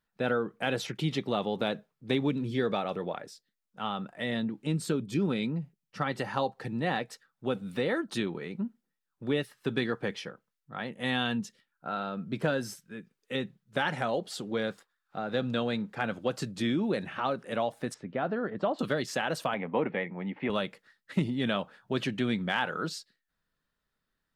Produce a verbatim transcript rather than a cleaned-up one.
that are at a strategic level that they wouldn't hear about otherwise. Um, and in so doing, trying to help connect what they're doing with the bigger picture, right? And um, because it, it that helps with uh, them knowing kind of what to do and how it all fits together. It's also very satisfying and motivating when you feel like, you know, what you're doing matters.